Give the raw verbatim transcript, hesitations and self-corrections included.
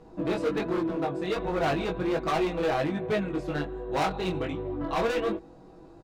தேசத்தை குறித்தும் தாம் செய்ய போகிற அரிய பெரிய காரியங்களை அறிவிப்பேன் என்று சொன்ன வார்த்தையின்படி அவரை நோக்கி